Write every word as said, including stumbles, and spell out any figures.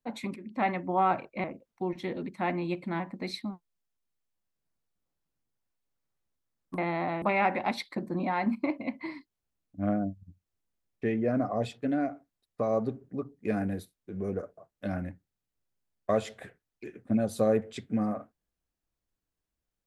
Çünkü bir tane boğa e, burcu bir tane yakın arkadaşım e, bayağı bir aşk kadını yani. Ha, şey yani aşkına sadıklık yani böyle yani aşkına sahip çıkma